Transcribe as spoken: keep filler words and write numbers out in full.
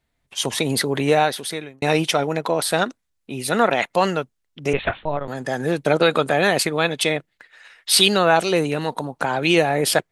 sus inseguridades, sus celos, y me ha dicho alguna cosa, y yo no respondo de esa forma, ¿entendés? Yo trato de contener y decir, bueno, che, sin no darle, digamos, como cabida a esas